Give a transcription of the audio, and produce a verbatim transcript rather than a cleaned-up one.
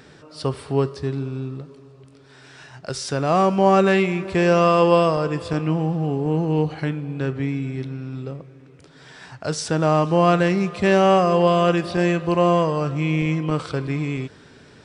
صفوة ال... السلام عليك يا وارث نوح النبي الله. السلام عليك يا وارث إبراهيم خليل.